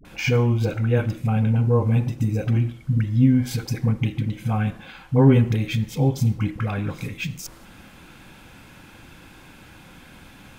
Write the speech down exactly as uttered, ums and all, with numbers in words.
shows that we have defined a number of entities that will be used subsequently to define orientations or simply apply locations.